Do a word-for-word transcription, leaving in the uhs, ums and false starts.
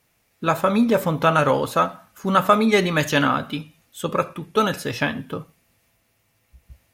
La famiglia Fontanarosa fu una famiglia di mecenati, soprattutto nel Seicento.